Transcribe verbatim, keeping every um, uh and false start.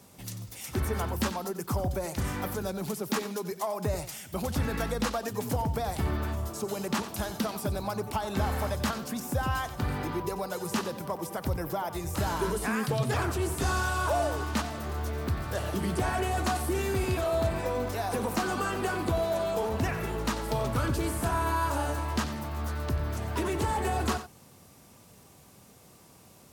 I'm a film, I know the call back. I feel like me who's a fame, no be all that. But watching the bag, everybody go fall back. So when the good time comes and the money pile up for the countryside, you be there when I go see the people we stack for the ride inside. They go see me for countryside. You be there, they go see me, oh. They go follow man, them go. For countryside. You be there, they go.